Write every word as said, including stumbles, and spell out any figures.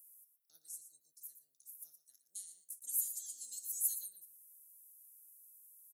obviously Google because I didn't know what the fuck that meant. But essentially, he makes these like a